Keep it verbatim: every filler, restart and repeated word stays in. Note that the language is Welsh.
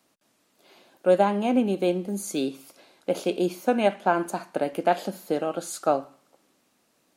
Roedd angen i ni fynd yn syth, felly aethon ni â'r plant adre gyda'r llythyr o'r ysgol.